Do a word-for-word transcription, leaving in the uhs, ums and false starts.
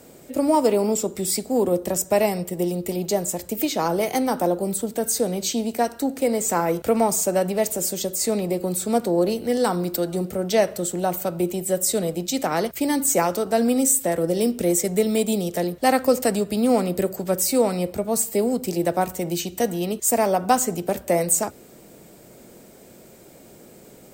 Per promuovere un uso più sicuro e trasparente dell'intelligenza artificiale è nata la consultazione civica Tu che ne sai, promossa da diverse associazioni dei consumatori nell'ambito di un progetto sull'alfabetizzazione digitale finanziato dal Ministero delle Imprese e del Made in Italy. La raccolta di opinioni, preoccupazioni e proposte utili da parte dei cittadini sarà la base di partenza